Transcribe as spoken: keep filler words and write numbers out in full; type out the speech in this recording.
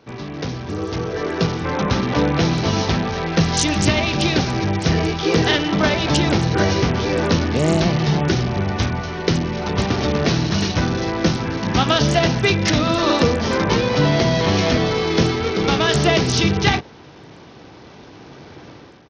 She'll take you, take you and break you, break you. Yeah. Mama said be cool. Mama said she'd take